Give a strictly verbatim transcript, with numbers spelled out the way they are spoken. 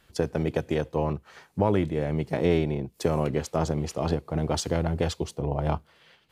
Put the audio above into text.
Se, että mikä tieto on validia ja mikä ei, niin se on oikeastaan se, mistä asiakkaiden kanssa käydään keskustelua. Ja